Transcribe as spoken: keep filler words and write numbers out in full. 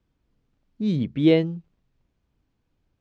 一边